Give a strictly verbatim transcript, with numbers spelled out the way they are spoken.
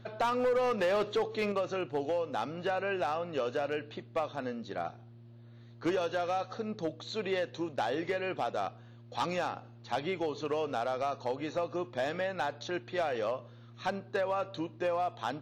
땅으로 내어 쫓긴 것을 보고 남자를 낳은 여자를 핍박하는지라. 그 여자가 큰 독수리의 두 날개를 받아 광야 자기 곳으로 날아가 거기서 그 뱀의 낯을 피하여 한 때와 두 때와 반